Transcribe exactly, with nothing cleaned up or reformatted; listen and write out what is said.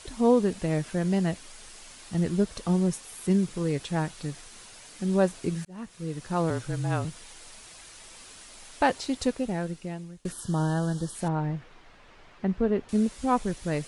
to hold it there for a minute, and it looked almost sinfully attractive, and was exactly the colour of her mouth. But she took it out again with a smile and a sigh, and put it in the proper place